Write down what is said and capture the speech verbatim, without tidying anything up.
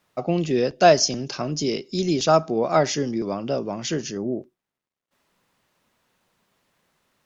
大公爵代行堂姐伊丽莎伯二世女王的王室职务。